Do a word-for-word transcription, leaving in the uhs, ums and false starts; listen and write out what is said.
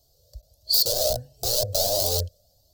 Sir, you're bored.